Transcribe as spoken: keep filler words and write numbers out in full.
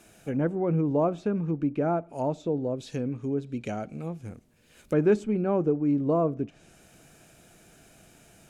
And everyone who loves him who begot also loves him who is begotten of him. By this we know that we love the